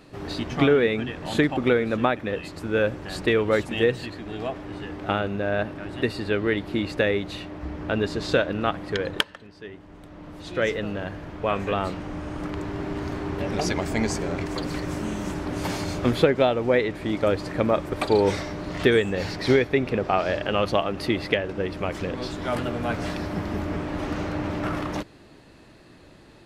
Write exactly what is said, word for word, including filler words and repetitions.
gluing, super gluing the magnets to the steel rotor disc, and uh, this is a really key stage, and there's a certain knack to it, as you can see, straight in there, wham blam. I'm going to stick my fingers together. I'm so glad I waited for you guys to come up before doing this, because we were thinking about it and I was like, I'm too scared of those magnets. Grab another magnet.